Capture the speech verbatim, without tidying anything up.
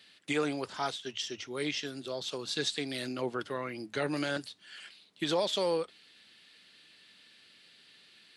dealing with hostage situations, also assisting in overthrowing government. He's also